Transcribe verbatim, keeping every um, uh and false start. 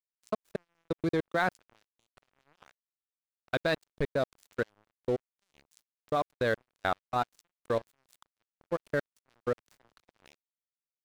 with their grass. I bet you picked up a gold drop there now. Five girls.